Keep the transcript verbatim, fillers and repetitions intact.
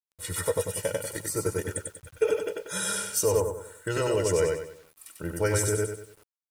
If you probably can't fix it here. So here's what it looks like. Replaced it.